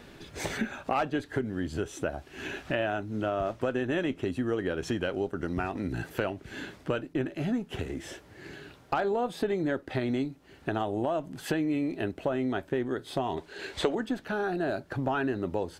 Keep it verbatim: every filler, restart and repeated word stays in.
I just couldn't resist that. And uh, but in any case, you really got to see that Wolverton Mountain film. But in any case, I love sitting there painting, and I love singing and playing my favorite song. So we're just kind of combining the both.